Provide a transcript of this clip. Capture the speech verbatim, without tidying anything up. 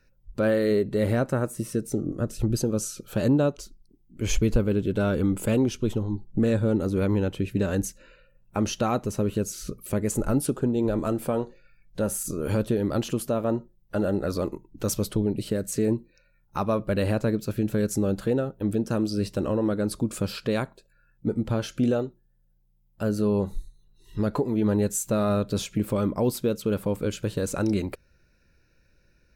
Bei der Hertha hat sich jetzt hat sich ein bisschen was verändert. Später werdet ihr da im Fangespräch noch mehr hören. Also wir haben hier natürlich wieder eins am Start. Das habe ich jetzt vergessen anzukündigen am Anfang. Das hört ihr im Anschluss daran, an, an, also an das, was Tobi und ich hier erzählen. Aber bei der Hertha gibt es auf jeden Fall jetzt einen neuen Trainer. Im Winter haben sie sich dann auch nochmal ganz gut verstärkt mit ein paar Spielern. Also mal gucken, wie man jetzt da das Spiel vor allem auswärts, wo der VfL schwächer ist, angehen kann.